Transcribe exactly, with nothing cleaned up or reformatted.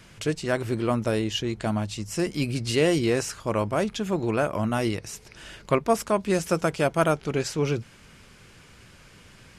jak wygląda jej szyjka macicy i gdzie jest choroba i czy w ogóle ona jest. Kolposkop jest to taki aparat, który służy